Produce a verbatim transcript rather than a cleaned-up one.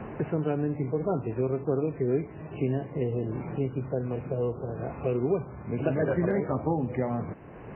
que son realmente importantes. Yo recuerdo que hoy China es el principal mercado para, para Uruguay. China y Japón, que avanza.